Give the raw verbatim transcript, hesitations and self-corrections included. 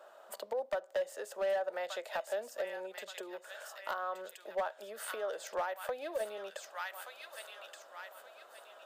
But this is where the magic happens, and you need to do um, what you feel is right for you, and you need to